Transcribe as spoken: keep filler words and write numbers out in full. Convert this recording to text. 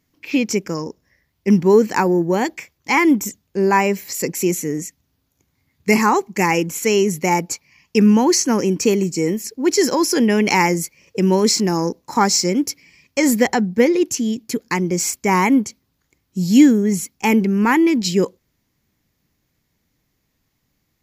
critical in both our work and life successes. The Help Guide says that emotional intelligence, which is also known as emotional quotient, is the ability to understand, use, and manage your